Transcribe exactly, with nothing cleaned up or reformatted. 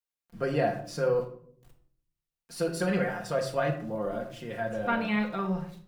but yeah, so so so anyway, so I swiped Laura. She had it's a funny. I oh